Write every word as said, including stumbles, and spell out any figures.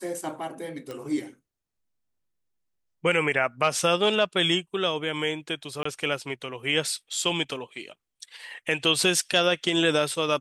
esa parte de mitología? Bueno, mira, basado en la película, obviamente tú sabes que las mitologías son mitología. Entonces, cada quien le da su adaptación